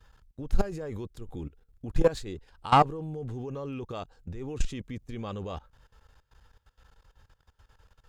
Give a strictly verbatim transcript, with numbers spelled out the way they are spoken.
কোথায় যায় গোত্রকুল, উঠে আসে আব্রহ্ম ভুবনল্লোকা দেবর্ষি পিতৃমানবাঃ।